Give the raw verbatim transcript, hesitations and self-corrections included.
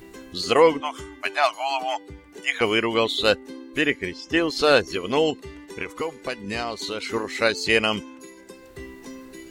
Вздрогнув, поднял голову, тихо выругался, перекрестился, зевнул, рывком поднялся, шурша сеном,